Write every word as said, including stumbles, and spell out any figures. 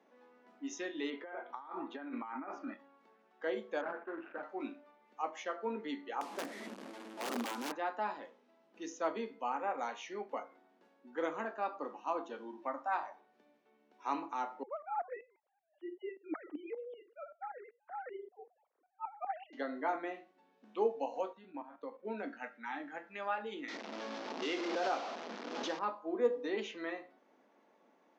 इसे लेकर आम जनमानस में कई तरह के शकुन अपशकुन भी व्याप्त हैं और माना जाता है कि सभी बारह राशियों पर ग्रहण का प्रभाव जरूर पड़ता है। हम आपको बता दें कि इस महीने की सत्ताईस तारीख को गंगा में दो बहुत ही महत्वपूर्ण घटनाएं घटने वाली हैं। एक तरफ जहां पूरे देश में